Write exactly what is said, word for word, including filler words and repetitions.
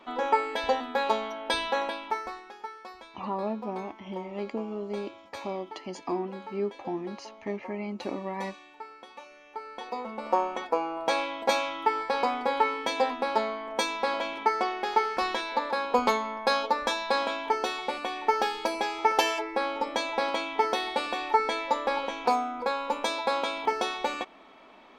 However, he regularly curbed his own viewpoints, preferring to arrive